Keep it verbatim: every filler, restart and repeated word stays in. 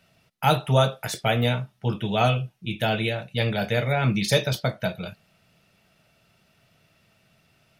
Ha actuat a Espanya, Portugal, Itàlia i Anglaterra amb disset espectacles.